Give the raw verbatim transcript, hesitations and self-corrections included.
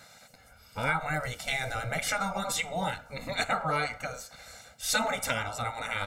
Buy it whenever you can, though, and make sure the ones you want, right? Because so many titles I don't want to have.